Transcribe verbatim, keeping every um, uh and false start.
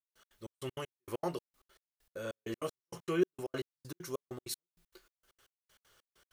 Donc en ce moment ils vendent. Euh, les gens sont toujours curieux de voir les S deux, tu vois comment ils sont.